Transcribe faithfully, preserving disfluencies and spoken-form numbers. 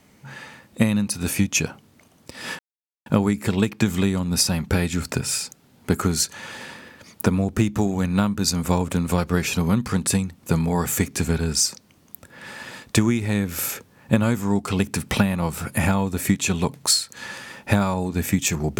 and into the future. Are we collectively on the same page with this? Because the more people and numbers involved in vibrational imprinting, the more effective it is. Do we have an overall collective plan of how the future looks, how the future will